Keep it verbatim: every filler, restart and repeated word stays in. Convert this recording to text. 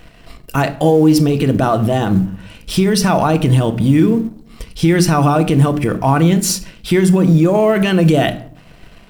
I always make it about them. Here's how I can help you. Here's how I can help your audience. Here's what you're gonna get.